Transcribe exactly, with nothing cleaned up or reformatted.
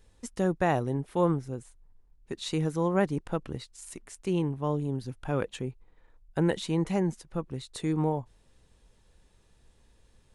Miss Dobell informs us that she has already published sixteen volumes of poetry and that she intends to publish two more.